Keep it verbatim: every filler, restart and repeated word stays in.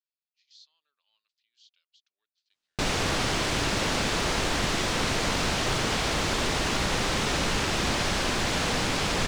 She sauntered on a few steps toward the figure.